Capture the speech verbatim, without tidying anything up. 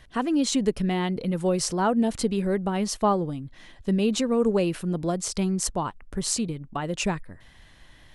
Having issued the command in a voice loud enough to be heard by his following, the major rode away from the blood-stained spot, preceded by the tracker.